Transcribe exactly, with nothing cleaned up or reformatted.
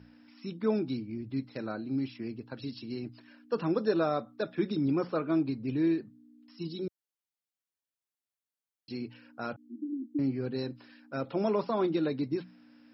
시경기 유두 텔라 링미 쉐기 탑시치기 또 당고들라 딱 벽이 니마 살강기 딜 시징 지 아 요레 통말로 상황이라기